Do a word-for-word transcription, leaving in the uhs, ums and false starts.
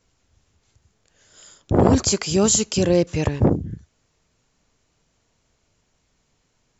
мультик ежики рэперы